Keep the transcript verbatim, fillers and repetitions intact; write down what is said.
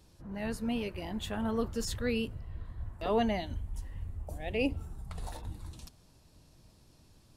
And there's me again, trying to look discreet. Going in. Ready?